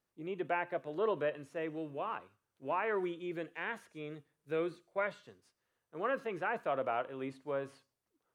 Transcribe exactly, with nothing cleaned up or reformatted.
you need to back up a little bit and say, well, why? Why are we even asking those questions? And one of the things I thought about, at least, was,